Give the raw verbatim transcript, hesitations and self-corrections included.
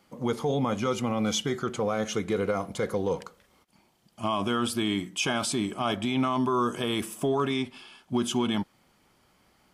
withhold my judgment on this speaker till I actually get it out and take a look. Uh, there's the chassis I D number A forty, which would